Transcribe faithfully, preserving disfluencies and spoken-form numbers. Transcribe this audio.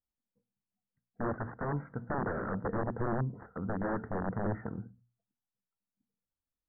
He was a staunch defender of the independence of the European Commission.